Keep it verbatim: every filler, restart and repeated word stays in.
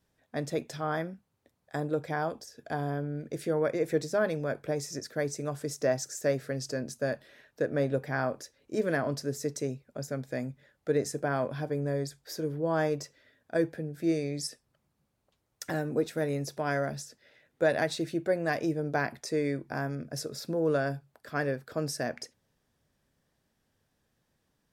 and take time and look out. Um, if you're if you're designing workplaces, it's creating office desks, say for instance, that that may look out, even out onto the city or something. But it's about having those sort of wide, open views, um, which really inspire us. But actually, if you bring that even back to um, a sort of smaller kind of concept,